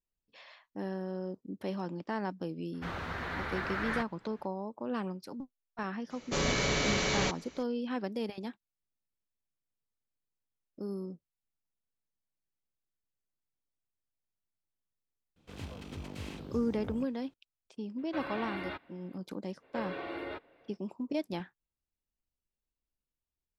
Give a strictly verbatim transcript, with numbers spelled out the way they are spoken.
Ờ, phải hỏi người ta là bởi vì à, cái cái visa của tôi có có làm bằng chỗ bà hay không, thì bà hỏi giúp tôi hai vấn đề này nhá. Ừ. Ừ đấy đúng rồi đấy, thì không biết là có làm được ừ, ở chỗ đấy không bà, thì cũng không biết nhỉ.